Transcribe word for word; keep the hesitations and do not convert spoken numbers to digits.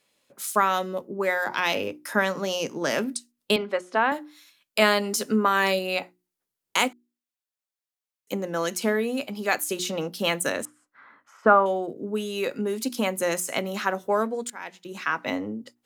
from where I currently lived in Vista. And my ex in the military, and he got stationed in Kansas. So we moved to Kansas, and he had a horrible tragedy happen